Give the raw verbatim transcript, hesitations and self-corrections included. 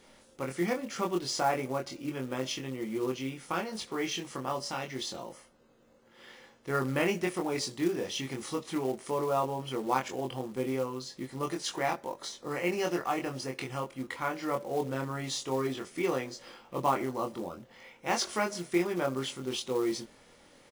But if you're having trouble deciding what to even mention in your eulogy, find inspiration from outside yourself. There are many different ways to do this. You can flip through old photo albums or watch old home videos. You can look at scrapbooks or any other items that can help you conjure up old memories, stories, or feelings about your loved one. Ask friends and family members for their stories.